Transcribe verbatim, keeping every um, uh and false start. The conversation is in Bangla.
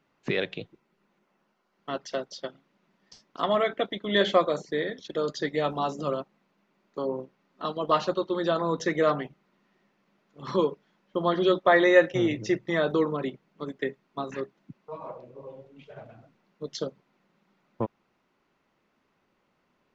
আর কি। আচ্ছা আচ্ছা, আমারও একটা পিকুলিয়ার শখ আছে, সেটা হচ্ছে গিয়া মাছ ধরা। তো আমার বাসা তো তুমি জানো হচ্ছে গ্রামে। তো সময় সুযোগ পাইলেই আর কি হুম হুম। ছিপ নিয়ে দৌড় মারি নদীতে মাছ ধরতে, বুঝছো?